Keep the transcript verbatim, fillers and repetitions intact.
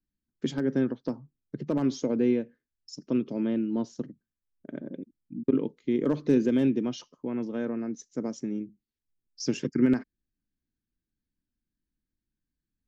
مفيش حاجة تانية رحتها. أكيد طبعا السعودية، سلطنة عمان، مصر، آه، دول أوكي. رحت زمان دمشق وأنا صغير وأنا عندي ست سبع سنين، بس مش فاكر منها.